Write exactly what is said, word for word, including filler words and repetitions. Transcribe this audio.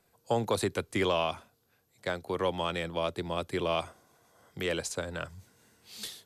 onko sitä tilaa, ikään kuin romaanien vaatimaa tilaa mielessä enää?